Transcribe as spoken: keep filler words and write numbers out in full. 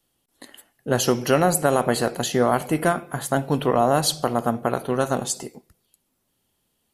Les subzones de la vegetació àrtica estan controlades per la temperatura de l'estiu.